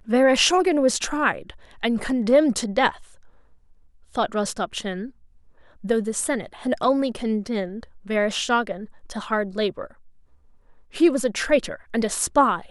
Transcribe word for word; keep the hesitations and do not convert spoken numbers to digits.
Vereshchagin was tried and condemned to death, thought Rostopchin, though the Senate had only condemned Vereshchagin to hard labor. He was a traitor and a spy,